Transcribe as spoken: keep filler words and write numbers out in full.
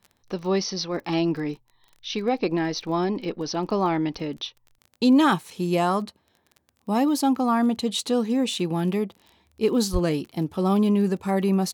The voices were angry. She recognized one. It was Uncle Armitage. "Enough!" he yelled. Why was Uncle Armitage still here, she wondered. It was late, and Polonia knew the party must